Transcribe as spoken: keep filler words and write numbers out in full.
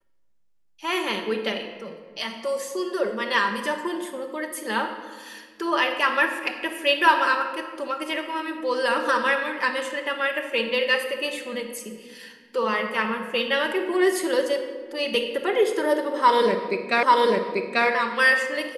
হ্যাঁ হ্যাঁ, ওইটাই তো। এত সুন্দর, মানে আমি যখন শুরু করেছিলাম, তো আর কি আমার একটা ফ্রেন্ডও আমাকে, তোমাকে যেরকম আমি বললাম, আমার আমার আমি আসলে এটা আমার একটা ফ্রেন্ডের কাছ থেকে শুনেছি। তো আর কি আমার ফ্রেন্ড আমাকে বলেছিল যে তুই দেখতে পারিস, তোর হয়তো ভালো লাগবে, কারণ আমার আসলে